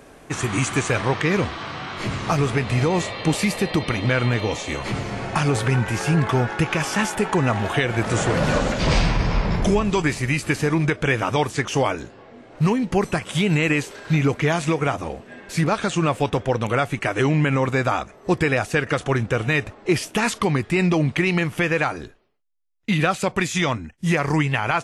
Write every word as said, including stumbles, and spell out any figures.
Decidiste ser rockero. A los veintidós pusiste tu primer negocio. A los veinticinco te casaste con la mujer de tus sueños. ¿Cuándo decidiste ser un depredador sexual? No importa quién eres ni lo que has logrado. Si bajas una foto pornográfica de un menor de edad o te le acercas por internet, estás cometiendo un crimen federal. Irás a prisión y arruinarás